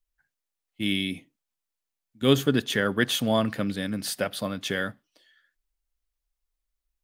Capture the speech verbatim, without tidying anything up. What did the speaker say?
He goes for the chair. Rich Swann comes in and steps on a chair.